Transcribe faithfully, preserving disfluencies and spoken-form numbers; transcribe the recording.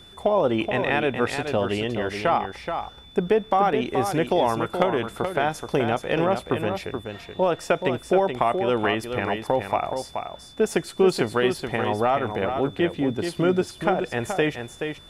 Quality, Quality and added and versatility, added versatility in, your in your shop. The bit body, the bit body is nickel armor nickel coated, coated for fast for cleanup and rust prevention, prevention, while accepting, while accepting four popular, four raised, popular panel, raised profiles. panel profiles. This exclusive, this exclusive raised panel router bit will give you the smoothest cut and station.